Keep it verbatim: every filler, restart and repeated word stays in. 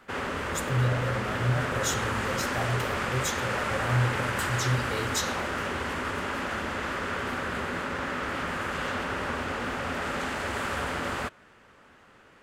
Studia la Germania presso l'Università di Cambridge collaborando con G H R.